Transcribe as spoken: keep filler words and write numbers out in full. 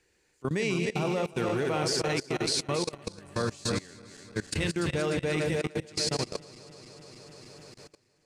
For me, I love their ribeye steak and smoked reverse sear. Their tender belly bacon, some of the